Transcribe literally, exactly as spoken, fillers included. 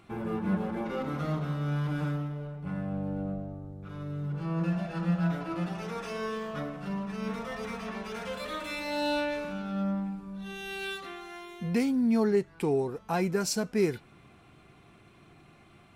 Degno lettor, hai da saper